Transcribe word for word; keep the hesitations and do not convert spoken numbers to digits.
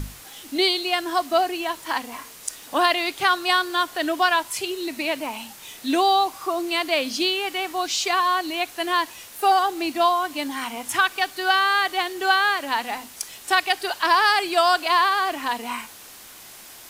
nyligen har börjat, Herre. Och Herre, hur kan vi annat än att bara tillbe dig, lovsjunga dig, ge dig vår kärlek den här förmiddagen, Herre. Tack att du är den du är, Herre. Tack att du är, jag är, Herre.